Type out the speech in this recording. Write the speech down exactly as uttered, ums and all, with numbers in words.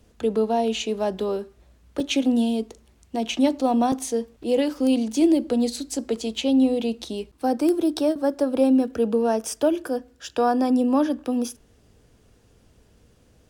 прибывающей водой, почернеет, начнет ломаться, и рыхлые льдины понесутся по течению реки. Воды в реке в это время прибывает столько, что она не может поместиться.